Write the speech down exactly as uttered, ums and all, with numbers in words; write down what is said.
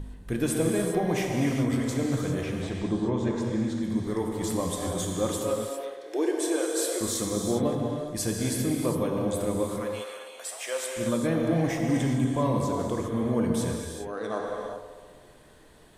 Предоставляем помощь мирным жителям, находящимся под угрозой экстремистской группировки «Исламское государство». Боремся с вирусом Эбола и содействуем глобальному здравоохранению. А сейчас предлагаем помощь людям Непала, за которых мы молимся.